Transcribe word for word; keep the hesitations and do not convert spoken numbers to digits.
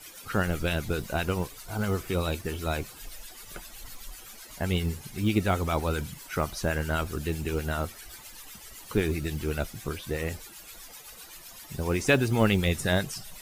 current event, but I don't, I never feel like there's like, I mean, you can talk about whether Trump said enough or didn't do enough. Clearly he didn't do enough the first day. Now, what he said this morning made sense.